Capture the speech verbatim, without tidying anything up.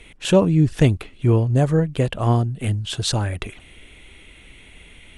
So you think you'll never get on in society.